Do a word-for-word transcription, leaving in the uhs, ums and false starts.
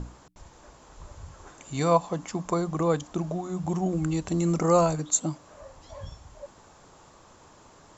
я хочу поиграть в другую игру мне это не нравится